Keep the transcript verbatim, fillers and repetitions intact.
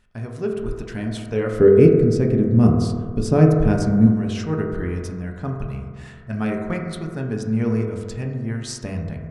I have lived with the Trams there for eight consecutive months, besides passing numerous shorter periods in their company, and my acquaintance with them is nearly of ten years standing.